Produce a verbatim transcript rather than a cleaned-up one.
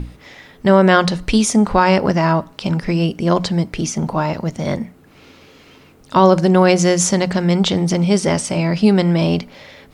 No amount of peace and quiet without can create the ultimate peace and quiet within. All of the noises Seneca mentions in his essay are human-made,